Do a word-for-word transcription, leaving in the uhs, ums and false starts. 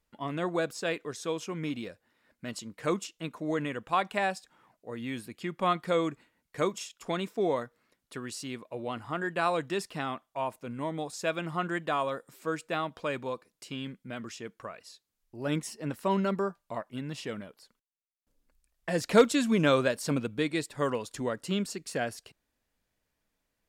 on their website or social media. Mention Coach and Coordinator Podcast or use the coupon code coach twenty-four to receive a one hundred dollars discount off the normal seven hundred dollars First Down Playbook team membership price. Links and the phone number are in the show notes. As coaches, we know that some of the biggest hurdles to our team's success